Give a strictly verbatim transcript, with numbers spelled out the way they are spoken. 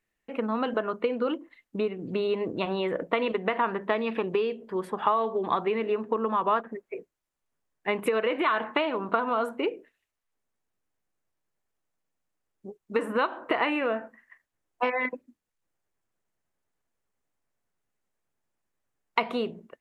ان هما البنوتين دول بي بي يعني التانية بتبات عند التانية في البيت وصحاب ومقضيين اليوم كله مع بعض. انت اوريدي عارفاهم، فاهمة قصدي؟ بالظبط، ايوه. آه، اكيد.